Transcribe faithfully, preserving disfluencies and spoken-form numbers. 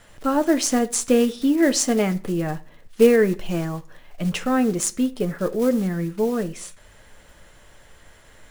"Father said stay here," said Anthea, very pale, and trying to speak in her ordinary voice.